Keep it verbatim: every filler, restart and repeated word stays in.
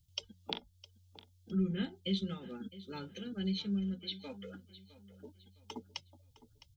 L'una és nova, l'altra va néixer en el mateix poble.